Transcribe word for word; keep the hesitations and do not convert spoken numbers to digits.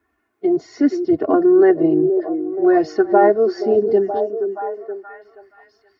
insisted on living where survival seemed impossible.